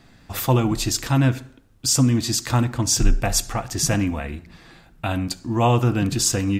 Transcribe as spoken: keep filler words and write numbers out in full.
follow, which is kind of something which is kind of considered best practice anyway. And rather than just saying you,